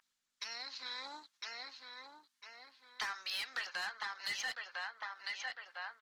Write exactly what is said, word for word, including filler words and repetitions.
Uh-huh, uh-huh, uh-huh. También, ¿verdad? También, ¿verdad? También, ¿verdad?